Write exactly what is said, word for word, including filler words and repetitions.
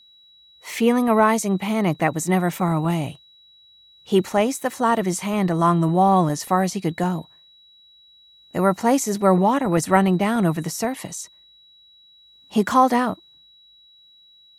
feeling a rising panic that was never far away. He placed the flat of his hand along the wall as far as he could go. There were places where water was running down over the surface. He called out,